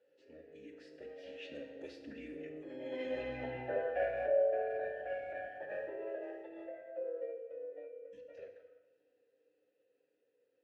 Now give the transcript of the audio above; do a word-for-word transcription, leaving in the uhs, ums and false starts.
И экстатично постулирую. Итак,